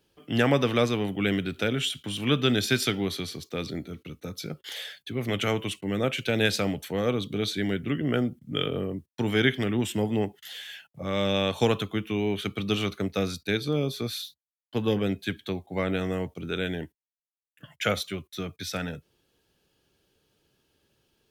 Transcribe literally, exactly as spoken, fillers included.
Няма да вляза в големи детайли, ще се позволя да не се съглася с тази интерпретация. Ти в началото спомена, че тя не е само твоя, разбира се, има и други. Мен а, проверих, нали, основно а, хората, които се придържат към тази теза с подобен тип тълкования на определени части от а, писанията.